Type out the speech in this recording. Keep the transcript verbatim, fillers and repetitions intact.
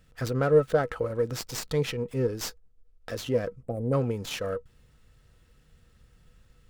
As a matter of fact, however, this distinction is, as yet, by no means sharp.